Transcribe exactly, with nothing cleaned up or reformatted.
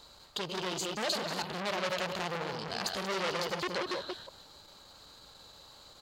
¿Qué diréis? No será la primera vez que he entrado en asteroides de este tipo.